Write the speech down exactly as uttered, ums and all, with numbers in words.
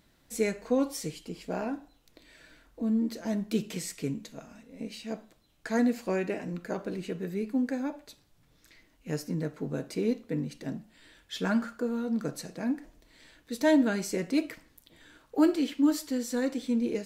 sehr kurzsichtig war und ein dickes Kind war. Ich habe keine Freude an körperlicher Bewegung gehabt. Erst in der Pubertät bin ich dann schlank geworden, Gott sei Dank. Bis dahin war ich sehr dick und ich musste, seit ich in die